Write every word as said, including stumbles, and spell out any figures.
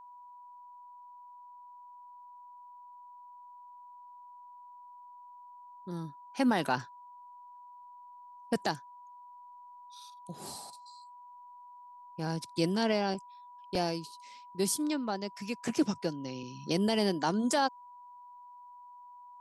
응, 해맑아. 됐다. 오, 야, 옛날에, 야, 몇십 년 만에 그게 그렇게 바뀌었네. 옛날에는 남자